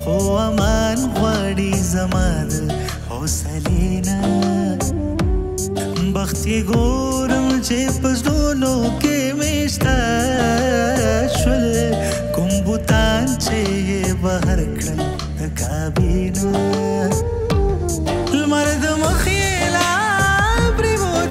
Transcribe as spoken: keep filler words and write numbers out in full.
خو امان غواړي زما د حوصلې نه بخت یې ګورم چې په زړونو کې مې شته شول کوم بوتان چې یې بهر کړل د کعبې نه لمر د مخ یې لا